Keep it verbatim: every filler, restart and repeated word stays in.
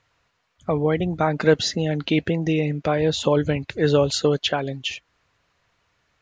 Avoiding bankruptcy and keeping the empire solvent is also a challenge.